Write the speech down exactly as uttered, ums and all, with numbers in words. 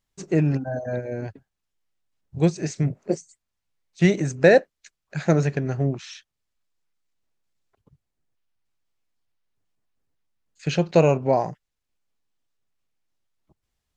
ال- جزء اسمه في اثبات، احنا ما ذاكرناهوش. في شابتر أربعة.